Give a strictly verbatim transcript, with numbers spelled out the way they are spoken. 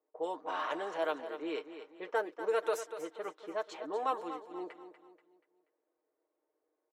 그 많은 사람들이 일단 우리가 또 대체로 기사 제목만 보실 뿐인